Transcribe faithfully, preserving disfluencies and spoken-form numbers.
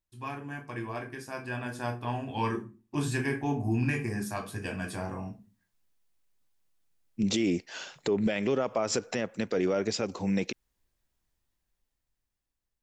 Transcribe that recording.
इस बार मैं परिवार के साथ जाना चाहता हूँ और उस जगह को घूमने के हिसाब से जाना चाह रहा हूँ। जी, तो बेंगलोर आप आ सकते हैं अपने परिवार के साथ घूमने के